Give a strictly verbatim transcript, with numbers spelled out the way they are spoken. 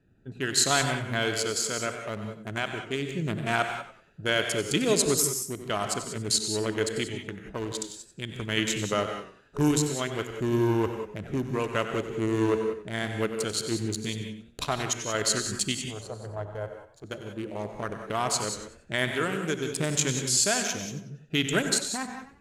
And here Simon has uh, set up an, an application, an app that uh, deals with, with gossip in the school. I guess people can post information about who's going with who, and who broke up with who, and what uh, student is being punished by a certain teacher or something like that. So that would be all part of gossip. And during the detention session, he drinks